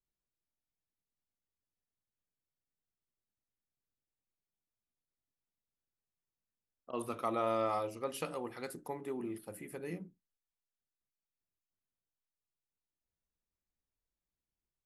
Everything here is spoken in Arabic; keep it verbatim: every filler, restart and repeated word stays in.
قصدك على اشغال شقه والحاجات الكوميدي والخفيفه دي؟